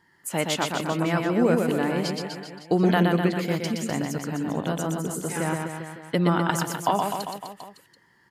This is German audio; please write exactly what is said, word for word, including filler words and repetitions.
Zeit schafft, aber mehr Ruhe vielleicht, um dann wirklich kreativ sein zu können, oder? Sonst ist das ja immer, also oft